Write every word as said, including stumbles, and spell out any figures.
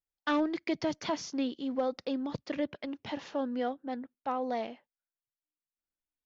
Awn gyda Tesni i weld ei modryb yn perfformio mewn bale.